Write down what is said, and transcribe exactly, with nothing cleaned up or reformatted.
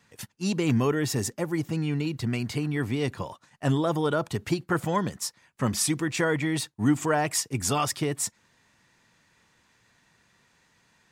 eBay Motors has everything you need to maintain your vehicle and level it up to peak performance, from superchargers, roof racks, exhaust kits.